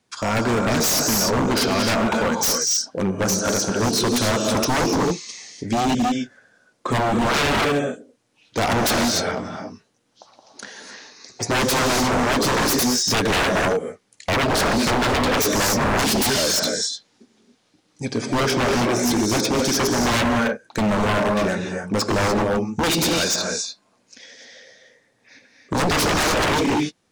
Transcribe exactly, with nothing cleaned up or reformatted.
Frage, was genau geschah da am Kreuz? Und was hat das mit uns zu tun? Wie können wir da Anteil haben? Das neue Thema heute ist der Glaube. Aber muss man nicht auch das Glauben nicht heißt. Ich hatte früher schon mal einiges dazu gesagt, ich möchte es jetzt nochmal genauer erklären, was Glauben nicht heißt. Wir sind davon ausgegangen,